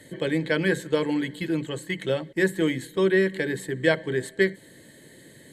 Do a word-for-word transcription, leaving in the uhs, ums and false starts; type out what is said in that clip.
Pălinca nu este doar un lichid într-o sticlă, este o istorie care se bea cu respect,